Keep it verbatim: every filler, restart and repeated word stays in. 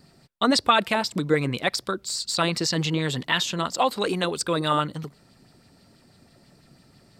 On this podcast, we bring in the experts, scientists, engineers, and astronauts, all to let you know what's going on in the